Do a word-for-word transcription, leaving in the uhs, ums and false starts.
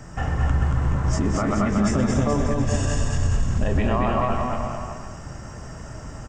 See if I can find this thing. Maybe not.